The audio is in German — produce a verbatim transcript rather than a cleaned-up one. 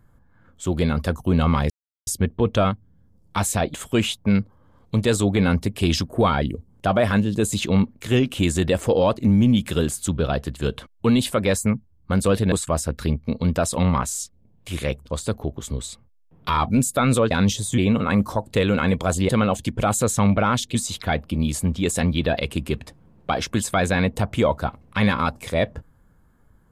sogenannter grüner Mais mit Butter, Acai-Früchten und der sogenannte Queijo Coalho. Dabei handelt es sich um Grillkäse, der vor Ort in Minigrills zubereitet wird. Und nicht vergessen, man sollte Nusswasser trinken und das en masse, direkt aus der Kokosnuss. Abends dann soll iranisches Süden und einen Cocktail und eine brasilianische mal auf die Praça São Brás Süßigkeit genießen, die es an jeder Ecke gibt. Beispielsweise eine Tapioca, eine Art Crepe,